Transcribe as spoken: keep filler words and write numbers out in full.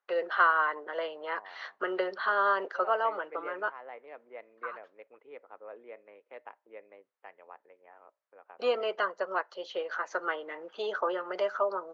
เดินผ่านอะไรอย่างเงี้ย อ๋อ มันเดินผ่าน เขาก็เล่าเหมือนประมาณว่า มหาลัยนี่แบบเรียน เรียนแบบในกรุงเทพอะครับ หรือว่าเรียนในแค่ต่าง เรียนในต่างจังหวัด อะไรเงี้ยครับ เหรอครับ? เรียนในต่างจังหวัดเฉย ๆ ค่ะ สมัยนั้นพี่เขายังไม่ได้เข้ามา